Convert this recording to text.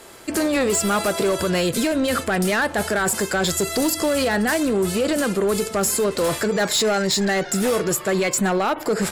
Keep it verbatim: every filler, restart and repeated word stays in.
Вид у нее весьма потрепанный. Ее мех помят, окраска кажется тусклой, и она неуверенно бродит по соту. Когда пчела начинает твердо стоять на лапках и